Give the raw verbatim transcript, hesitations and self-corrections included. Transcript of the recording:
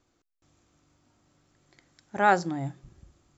разное